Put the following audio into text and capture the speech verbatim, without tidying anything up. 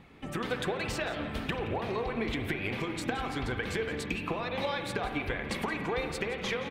Through the twenty-seventh, your one low admission fee includes thousands of exhibits, equine and livestock events, free grandstand shows,